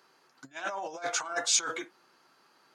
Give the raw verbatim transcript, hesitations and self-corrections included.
Nano electronic circuit